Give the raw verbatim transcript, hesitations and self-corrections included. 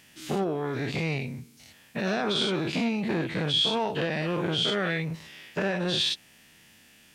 for the king. And that was so the king could consult Daniel concerning that